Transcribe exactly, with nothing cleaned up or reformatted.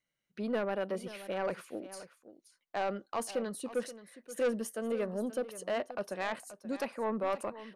binnen waar hij zich veilig voelt. Um, als je een super stressbestendige hond hebt, hè, uiteraard, doe dat gewoon buiten.